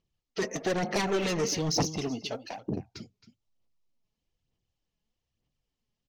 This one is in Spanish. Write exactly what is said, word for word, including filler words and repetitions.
Pero acá no le decimos estilo Michoacán.